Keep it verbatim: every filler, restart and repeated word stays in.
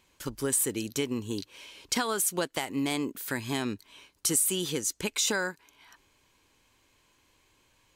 publicity, didn't he? Tell us what that meant for him to see his picture.